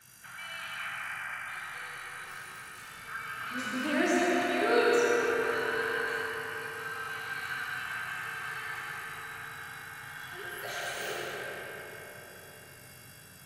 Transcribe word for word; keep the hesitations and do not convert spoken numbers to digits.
You're so cute!